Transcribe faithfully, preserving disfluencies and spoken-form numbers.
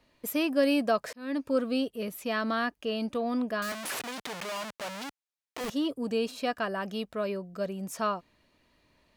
त्यसैगरी दक्षिणपूर्वी एसियामा केन्टोन गान फ्लुट ड्रम पनि त्यही उद्देश्यका लागि प्रयोग गरिन्छ।